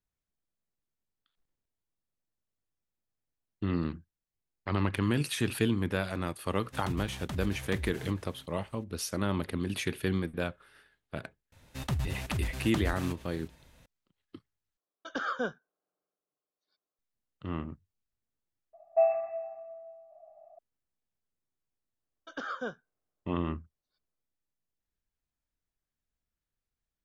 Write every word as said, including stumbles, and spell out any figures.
امم انا ما كملتش الفيلم ده. انا اتفرجت على المشهد ده، مش فاكر امتى بصراحة، بس انا ما كملتش الفيلم ده. احكي, احكي لي عنه طيب. امم امم